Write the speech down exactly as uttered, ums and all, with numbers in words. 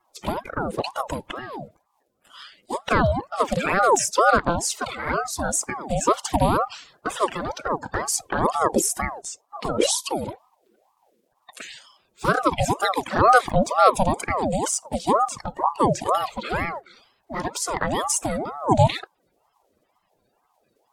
Spreken over de interplanning. Je kan je verhalen sturen als verhaal zoals Andy heeft gedaan, of je kan het ook als audiobestand doorsturen. Verder is het ook handig om te weten dat Annelies begint opnieuw met haar verhaal, waarop ze alleenstaande moeder